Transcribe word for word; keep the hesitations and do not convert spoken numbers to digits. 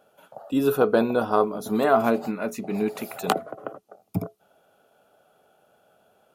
Diese Verbände haben also mehr erhalten, als sie benötigten.